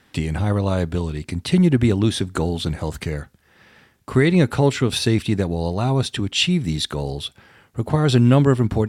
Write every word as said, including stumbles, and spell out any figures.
safety and high reliability continue to be elusive goals in healthcare. Creating a culture of safety that will allow us to achieve these goals requires a number of important